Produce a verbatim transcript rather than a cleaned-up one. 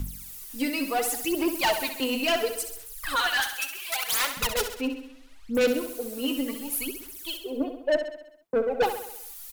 University ਦੇ cafeteria ਵਿੱਚ ਖਾਣਾ ਇੱਕ ਹੈਰਾਨ ਬਦਲ ਸੀ। ਮੈਨੂੰ ਉਮੀਦ ਨਹੀਂ ਸੀ ਕਿ ਇਹ ਹੋਵੇਗਾ।